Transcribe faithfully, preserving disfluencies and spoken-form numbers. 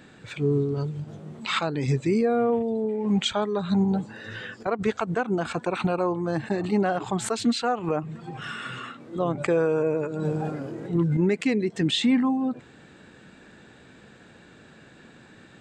في الحالة هذية، وإن شاء الله هن ربي يقدرنا، خاطر احنا راهو لينا خمسطاش شهر دونك المكان اللي تمشيلو